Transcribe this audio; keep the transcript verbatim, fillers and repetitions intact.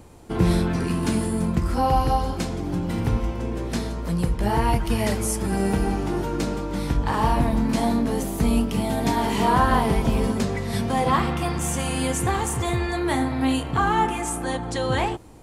Will you call when you're back at school? I remember thinking I had you, but I can see it's lost in the memory. August slipped away.